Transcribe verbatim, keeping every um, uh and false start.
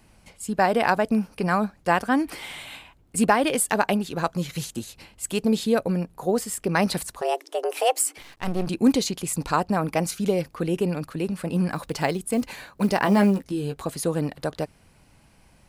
Sie beide arbeiten genau daran. Sie beide ist aber eigentlich überhaupt nicht richtig. Es geht nämlich hier um ein großes Gemeinschaftsprojekt gegen Krebs, an dem die unterschiedlichsten Partner und ganz viele Kolleginnen und Kollegen von Ihnen auch beteiligt sind. Unter anderem die Professorin Doktor